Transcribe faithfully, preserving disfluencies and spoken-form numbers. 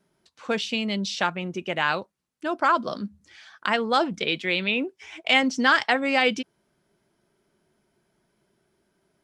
pushing and shoving to get out, no problem. I love daydreaming, and not every idea